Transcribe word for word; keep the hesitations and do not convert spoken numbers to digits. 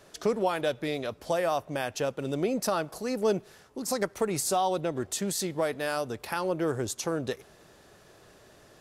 Could wind up being a playoff matchup. And in the meantime, Cleveland looks like a pretty solid number two seed right now. The calendar has turned to